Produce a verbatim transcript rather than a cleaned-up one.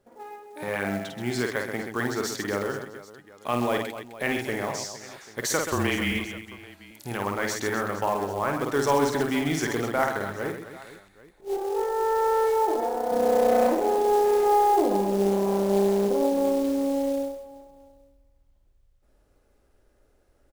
And music, I think, brings us together, unlike anything else, except for maybe, you know, a nice dinner and a bottle of wine, but there's always going to be music in the background, right?